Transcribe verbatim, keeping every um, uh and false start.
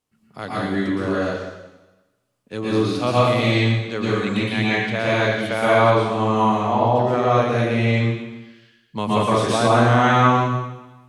I agree with Brett. It was, it was a tough, tough game. There, there were knick-knack tag fouls going on all throughout that game. Motherfuckers sliding around.